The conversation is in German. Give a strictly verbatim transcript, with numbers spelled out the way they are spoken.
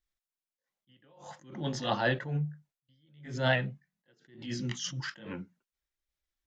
Jedoch wird unsere Haltung diejenige sein, dass wir diesem zustimmen.